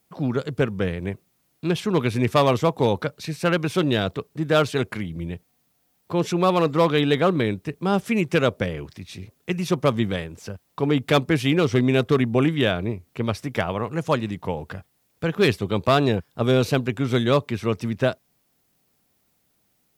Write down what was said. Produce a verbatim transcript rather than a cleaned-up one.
cura e per bene. Nessuno che sniffava la sua coca si sarebbe sognato di darsi al crimine. Consumavano droga illegalmente, ma a fini terapeutici e di sopravvivenza, come i campesini o i minatori boliviani che masticavano le foglie di coca. Per questo Campagna aveva sempre chiuso gli occhi sull'attività